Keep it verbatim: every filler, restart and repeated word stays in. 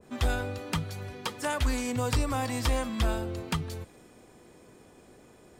Tabwino zima December.